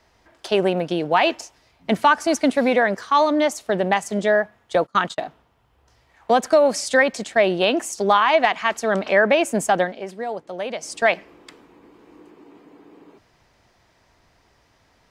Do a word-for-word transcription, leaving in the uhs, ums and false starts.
Kaylee McGee-White, and Fox News contributor and columnist for The Messenger, Joe Concha. Well, let's go straight to Trey Yingst, live at Hatzerim Air Base in southern Israel with the latest. Trey.